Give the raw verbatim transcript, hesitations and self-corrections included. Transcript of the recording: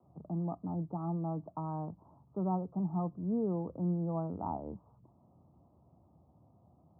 and what my downloads are so that it can help you in your life.